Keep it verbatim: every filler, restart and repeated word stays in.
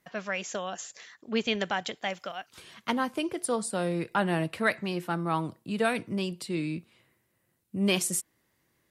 of resource within the budget they've got. And I think it's also, I don't know, correct me if I'm wrong, you don't need to necessarily